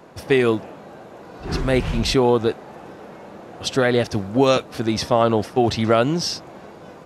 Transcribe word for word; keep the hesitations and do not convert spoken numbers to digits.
field, just making sure that Australia have to work for these final forty runs.